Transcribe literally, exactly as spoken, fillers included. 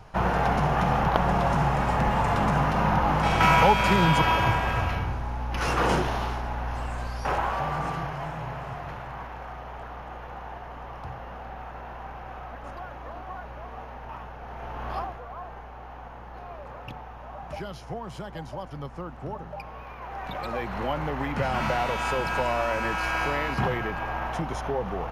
Both teams. Just four seconds left in the third quarter. They've won the rebound battle so far, and it's translated to the scoreboard.